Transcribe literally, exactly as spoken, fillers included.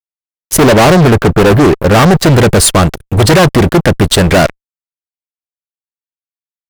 சில வாரங்களுக்கு பிறகு ராமச்சந்திர பஸ்வாந்த் குஜராத்திற்கு தப்பிச் சென்றார்.